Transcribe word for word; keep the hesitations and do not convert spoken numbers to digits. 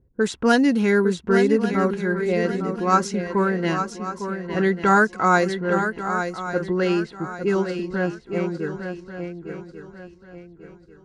Her splendid hair was braided about her head in a glossy coronet, and her dark eyes were ablaze with ill-suppressed anger.